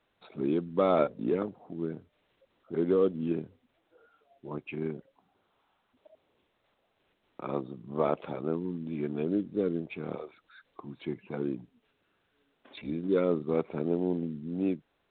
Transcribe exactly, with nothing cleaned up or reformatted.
یه بعدی هم خوبه، خیلی عالیه. ما که از وطنمون دیگه نمیگذاریم که از کوچکترین چیزی از وطنمون